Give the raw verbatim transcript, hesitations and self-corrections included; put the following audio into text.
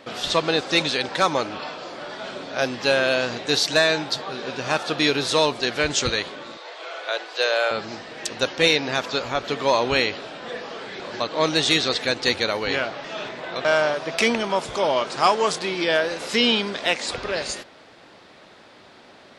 So many things in common, and uh, this land have to be resolved eventually, and um, the pain have to have to go away. But only Jesus can take it away. Yeah. Uh, the kingdom of God. How was the uh, theme expressed?